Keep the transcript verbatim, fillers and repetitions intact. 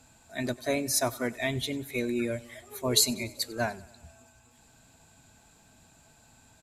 and the plane suffered engine failure, forcing it to land.